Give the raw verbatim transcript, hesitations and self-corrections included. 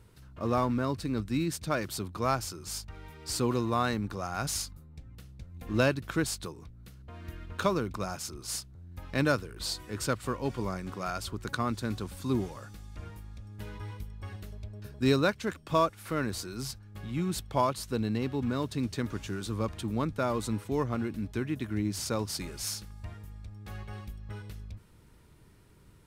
allow melting of these types of glasses: soda lime glass, lead crystal, color glasses, and others, except for opaline glass with the content of fluor. The electric pot furnaces use pots that enable melting temperatures of up to one thousand four hundred thirty degrees Celsius.